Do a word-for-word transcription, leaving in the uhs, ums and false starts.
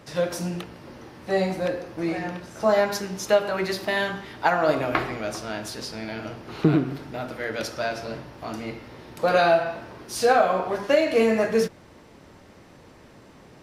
hooks and things that we, clamps. clamps and stuff that we just found. I don't really know anything about science, just so you know. not, not the very best class uh, on me. But, uh, so, we're thinking that this